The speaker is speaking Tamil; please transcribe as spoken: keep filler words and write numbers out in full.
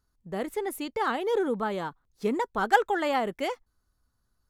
தரிசன சீட்டு ஐநூறு ரூபாயா? என்ன பகல் கொள்ளையா இருக்கு?